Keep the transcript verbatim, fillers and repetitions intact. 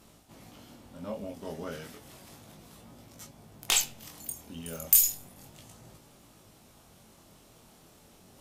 I know it won't go away, but the uh,